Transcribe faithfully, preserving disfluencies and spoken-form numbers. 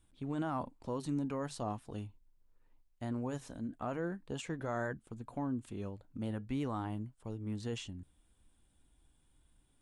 He went out, closing the door softly, and with an utter disregard for the cornfield, made a beeline for the musician.